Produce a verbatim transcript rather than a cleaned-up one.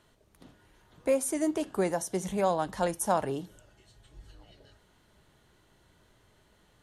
Beth sydd yn digwydd os bydd rheola'n cael ei torri?